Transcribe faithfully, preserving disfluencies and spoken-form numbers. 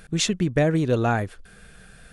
We should be buried alive.